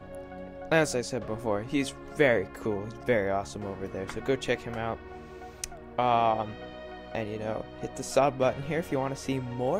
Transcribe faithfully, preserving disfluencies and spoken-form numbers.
as I said before, he's very cool. He's very awesome over there. So go check him out. Um, and, you know, hit the sub button here if you want to see more